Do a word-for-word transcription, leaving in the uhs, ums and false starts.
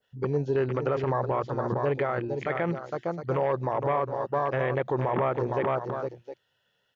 بننزل المدرسة مع بعض، لما بنرجع السكن بنقعد مع بعض، آه ناكل مع بعض، نذاكر.